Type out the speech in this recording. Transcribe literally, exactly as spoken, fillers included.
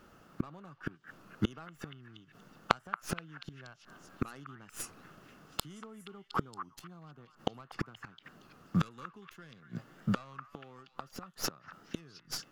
まもなくにばん線に浅草行きが参ります。黄色いブロックの内側でお待ちください。The local train bound for Asakusa is